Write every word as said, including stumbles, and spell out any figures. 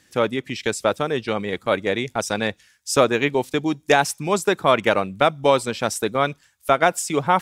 اتحادیه پیشکسوتان جامعه کارگری حسن صادقی گفته بود دستمزد کارگران و بازنشستگان فقط سی و هفت